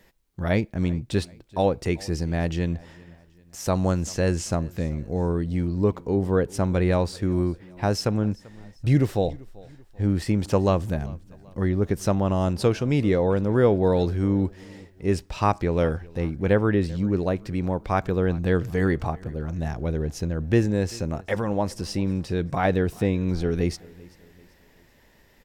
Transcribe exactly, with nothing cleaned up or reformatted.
right? I mean, just all it takes is imagine someone says something, or you look over at somebody else who has someone beautiful who seems to love them, or you look at someone on social media or in the real world who is popular. They, whatever it is you would like to be more popular in, they're very popular in that, whether it's in their business and everyone wants to seem to buy their things, or they